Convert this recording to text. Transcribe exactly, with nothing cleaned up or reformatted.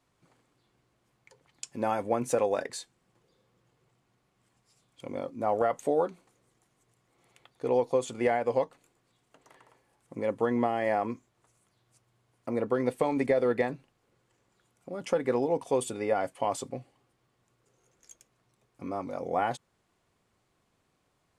And now I have one set of legs. So I'm going to now wrap forward, get a little closer to the eye of the hook. I'm going to bring my, um, I'm going to bring the foam together again. I want to try to get a little closer to the eye if possible. And now I'm going to lash.